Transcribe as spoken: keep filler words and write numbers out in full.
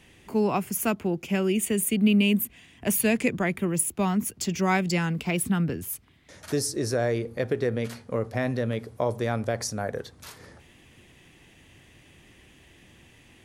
Corps Officer Paul Kelly says Sydney needs a circuit breaker response to drive down case numbers. This is a epidemic or a pandemic of the unvaccinated.